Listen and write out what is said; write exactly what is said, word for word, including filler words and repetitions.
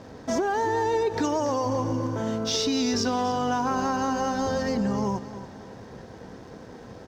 She's all I